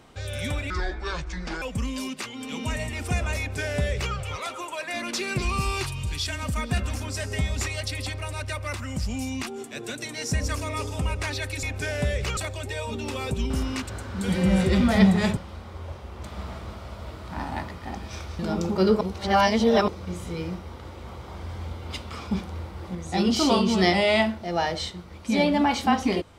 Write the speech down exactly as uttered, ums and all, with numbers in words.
Yuri Alberto é o bruto. Deu mole, ele vai lá e pei. Fala com o goleiro de luto. Cristiano alfabeto com Z T Uzinho atingir pra notar o próprio vulto. É tanta indecência, eu coloco uma tarja que se pei. Isso é conteúdo adulto. Caraca, cara. Quando ela já pensei. Tipo, é em X, né? É. Eu acho. Que é ainda mais fácil que